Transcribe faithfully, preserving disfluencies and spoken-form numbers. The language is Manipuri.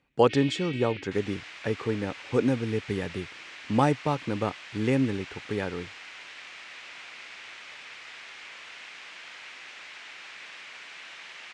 ꯄꯣꯇꯦꯟꯁꯤꯌꯦꯜ ꯌꯥꯎꯗ꯭ꯔꯒꯗꯤ ꯑꯩꯈꯣꯏꯅ ꯍꯣꯠꯅꯕ ꯂꯦꯞꯄ ꯌꯥꯗꯦ꯫ ꯃꯥꯏ ꯄꯥꯛꯅꯕ ꯂꯦꯝꯅ ꯂꯩꯊꯣꯛꯄ ꯌꯥꯔꯣꯏ꯫